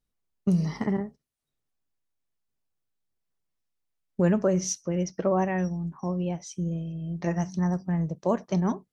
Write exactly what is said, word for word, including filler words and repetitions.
Bueno, pues puedes probar algún hobby así de- relacionado con el deporte, ¿no?